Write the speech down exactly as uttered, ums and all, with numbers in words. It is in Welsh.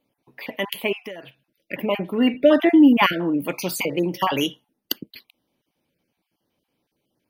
yn Lleidr, ac mae'n gwybod yn iawn fod troseddu'n talu.